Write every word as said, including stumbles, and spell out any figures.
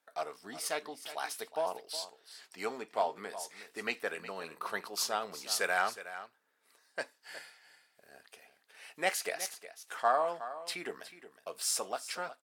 out of recycled plastic bottles. The only problem is they make that annoying crinkle sound when you sit down. Okay. Next guest, Carl Tiedemann of Selectra